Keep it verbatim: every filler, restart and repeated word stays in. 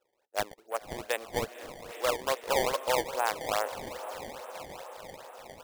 And what we then call, well, not all, all plants are